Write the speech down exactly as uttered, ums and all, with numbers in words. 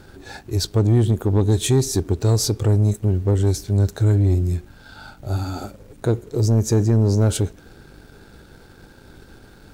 Из подвижника благочестия пытался проникнуть в божественное откровение. Как, знаете, один из наших